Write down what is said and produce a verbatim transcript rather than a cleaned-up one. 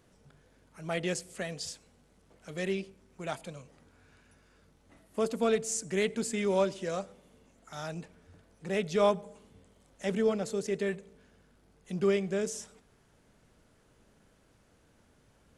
And my dear friends, a very good afternoon. First of all, it's great to see you all here, and great job everyone associated in doing this.